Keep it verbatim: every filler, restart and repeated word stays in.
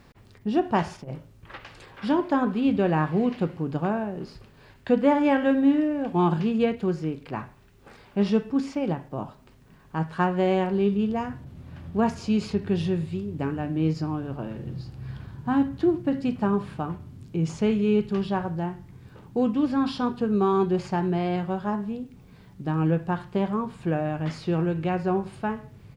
Je passais. J'entendis de la route poudreuse que derrière le mur on riait aux éclats. Et je poussai la porte. À travers les lilas, voici ce que je vis dans la maison heureuse. Un tout petit enfant essayait au jardin, aux doux enchantements de sa mère ravie, dans le parterre en fleurs et sur le gazon fin,